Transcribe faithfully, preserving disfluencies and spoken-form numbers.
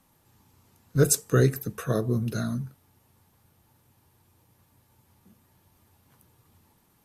Let's break the problem down.